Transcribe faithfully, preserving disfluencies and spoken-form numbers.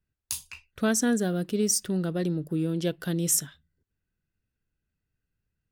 Twasanze abakirisitu nga bali mu kuyonja kkanisa.